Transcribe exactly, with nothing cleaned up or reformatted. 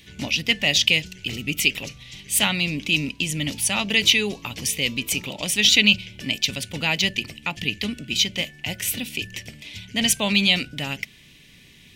Možete peške ili biciklom. Samim tim izmene u saobraćaju, ako ste biciklo osvešćeni, neće vas pogađati, a pritom bit ćete ekstra fit. Da ne spominjem da